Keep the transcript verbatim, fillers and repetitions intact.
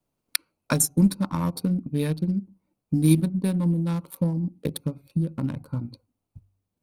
Als Unterarten werden neben der Nominatform etwa vier anerkannt.